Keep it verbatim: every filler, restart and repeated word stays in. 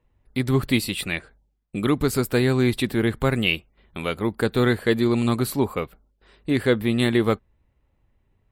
и двухтысячных. Группа состояла из четверых парней, вокруг которых ходило много слухов. Их обвиняли в